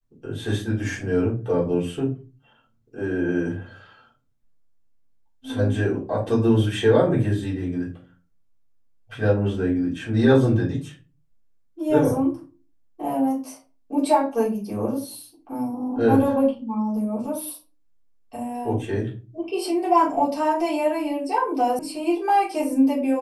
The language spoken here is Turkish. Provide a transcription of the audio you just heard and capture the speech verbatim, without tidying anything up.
e, sesini düşünüyorum daha doğrusu. Ee, Sence atladığımız bir şey var mı geziyle ilgili? Planımızla ilgili. Şimdi yazın dedik, değil mi? Yazın evet uçakla gidiyoruz. Aa, Evet. araba kiralıyoruz. Ee, Okey. Peki şimdi ben otelde yer ayıracağım da şehir merkezinde bir